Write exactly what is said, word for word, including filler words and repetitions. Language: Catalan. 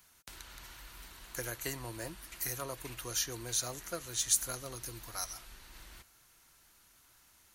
Per aquell moment, era la puntuació més alta registrada a la temporada.